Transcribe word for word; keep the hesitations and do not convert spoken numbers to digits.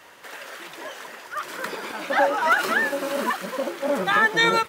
Nah, never.